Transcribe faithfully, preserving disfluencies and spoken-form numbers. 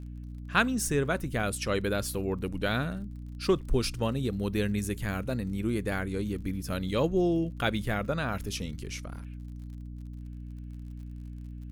همین ثروتی که از چای به دست آورده بودن شد پشتوانه مدرنیزه کردن نیروی دریایی بریتانیا و قوی کردن ارتش این کشور.